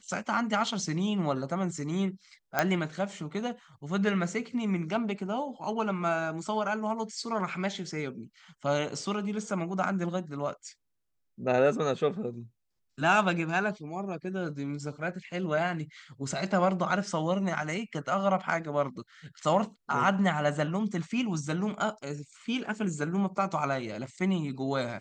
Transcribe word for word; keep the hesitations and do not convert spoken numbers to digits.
ساعتها عندي عشر سنين ولا ثمان سنين. قال لي ما تخافش وكده، وفضل ماسكني من جنب كده، واول لما مصور قال له هلط الصوره راح ماشي وسايبني. فالصوره دي لسه موجوده عندي لغايه دلوقتي. ده لازم اشوفها دي. لا بجيبها لك في مره كده، دي من الذكريات الحلوه يعني. وساعتها برضه عارف صورني على ايه؟ كانت اغرب حاجه برضه. صورت قعدني على زلومه الفيل، والزلوم أ... الفيل قفل الزلومه بتاعته عليا، لفني جواها.